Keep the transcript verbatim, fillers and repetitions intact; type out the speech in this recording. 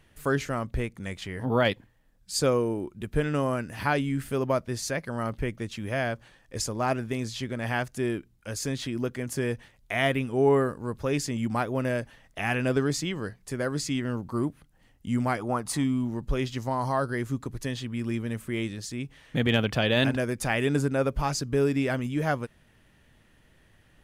first round pick next year. Right. So depending on how you feel about this second round pick that you have, it's a lot of things that you're going to have to essentially look into adding or replacing. You might want to add another receiver to that receiving group. You might want to replace Javon Hargrave, who could potentially be leaving in free agency. Maybe another tight end. Another tight end is another possibility. I mean, you have a